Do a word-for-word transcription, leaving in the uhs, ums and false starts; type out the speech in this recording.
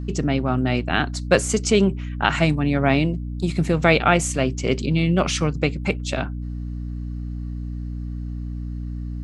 reader may well know that, but sitting at home on your own, you can feel very isolated. You know, you're not sure of the bigger picture.